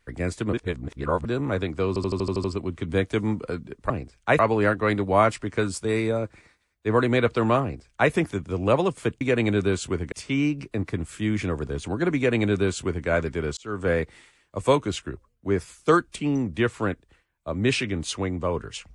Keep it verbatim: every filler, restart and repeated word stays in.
against him. I think those, those, those that would convict him, uh, I probably aren't going to watch because they, uh, they've already made up their mind. I think that the level of fatigue, getting into this with fatigue and confusion over this, and we're going to be getting into this with a guy that did a survey, a focus group, with thirteen different uh, Michigan swing voters.